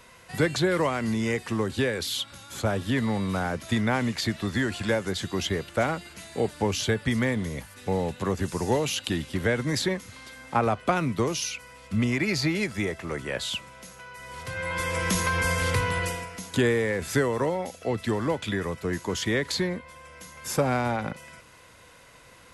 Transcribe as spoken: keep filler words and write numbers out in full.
Δεν ξέρω αν οι εκλογές θα γίνουν την άνοιξη του δύο χιλιάδες είκοσι επτά, όπως επιμένει ο Πρωθυπουργός και η κυβέρνηση, αλλά πάντως μυρίζει ήδη εκλογές. Και θεωρώ ότι ολόκληρο το είκοσι έξι θα